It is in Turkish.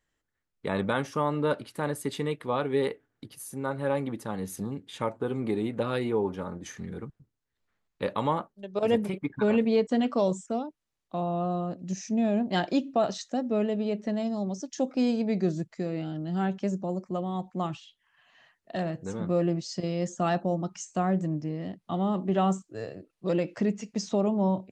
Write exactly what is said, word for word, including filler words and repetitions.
Yani ben şu anda iki tane seçenek var ve ikisinden herhangi bir tanesinin şartlarım gereği daha iyi olacağını düşünüyorum. E, ama Hani mesela böyle bir- tek bir karar. böyle bir yetenek olsa, aa, düşünüyorum. Yani ilk başta böyle bir yeteneğin olması çok iyi gibi gözüküyor yani. Herkes balıklama atlar. Evet, Değil mi? böyle bir şeye sahip olmak isterdim diye. Ama biraz e, böyle kritik bir soru mu